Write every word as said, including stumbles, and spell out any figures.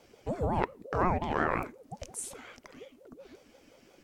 Exactly.